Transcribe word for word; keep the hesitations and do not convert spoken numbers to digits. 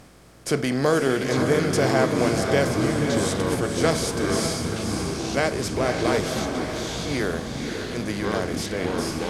To be murdered and then to have one's death used for justice, that is black life here in the United States.